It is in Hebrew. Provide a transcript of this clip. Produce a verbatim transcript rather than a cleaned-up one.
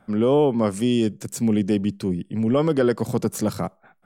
לא מביא את עצמו לידי ביטוי, אם הוא לא מגלה כוחות הצלחה.